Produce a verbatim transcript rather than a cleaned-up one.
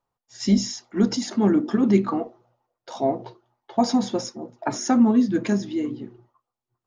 six lotissement Le Clos des Camps, trente, trois cent soixante à Saint-Maurice-de-Cazevieille